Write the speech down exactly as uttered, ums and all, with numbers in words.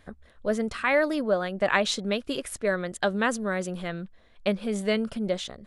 was entirely willing that I should make the experiment of mesmerizing him in his then condition.